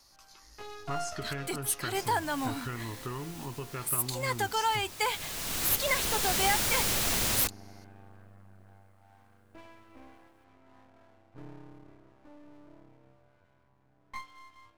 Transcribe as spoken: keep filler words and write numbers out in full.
Was gefällt euch besser? Der Film oder der Damm? 好きなところへ行って好きな人と出会って。